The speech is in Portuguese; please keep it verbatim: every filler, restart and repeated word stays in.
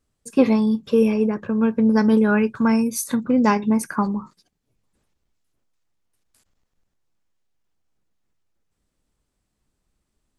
que vem, que aí dá pra me organizar melhor e com mais tranquilidade, mais calma.